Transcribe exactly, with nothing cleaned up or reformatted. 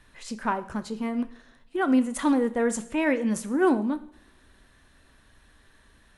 she cried, clenching him. You don't mean to tell me that there is a fairy in this room?